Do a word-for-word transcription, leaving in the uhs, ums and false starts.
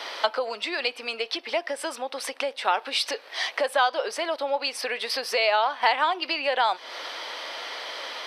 Kavuncu yönetimindeki plakasız motosiklet çarpıştı. Kazada özel otomobil sürücüsü Z A herhangi bir yara almadı.